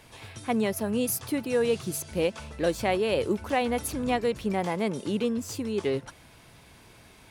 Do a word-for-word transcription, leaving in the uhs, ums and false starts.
한 여성이 스튜디오에 기습해 러시아의 우크라이나 침략을 비난하는 일 인 시위를